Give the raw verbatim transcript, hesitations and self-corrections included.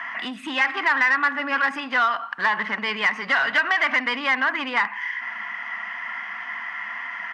Y si alguien hablara mal de mí o algo así, yo la defendería. Yo, yo me defendería, ¿no? Diría...